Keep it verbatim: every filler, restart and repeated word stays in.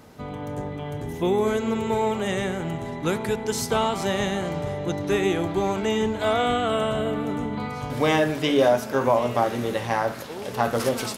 Four in the morning, look at the stars and what they are warning us. When the uh, Skirball invited me to have a type of interest